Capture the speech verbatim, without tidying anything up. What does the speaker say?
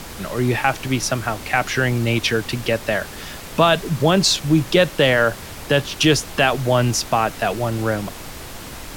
or you have to be somehow capturing nature to get there. But once we get there, that's just that one spot, that one room.